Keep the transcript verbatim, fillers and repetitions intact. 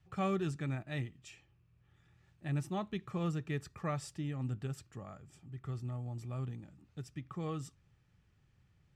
code is going to age. And it's not because it gets crusty on the disk drive because no one's loading it. It's because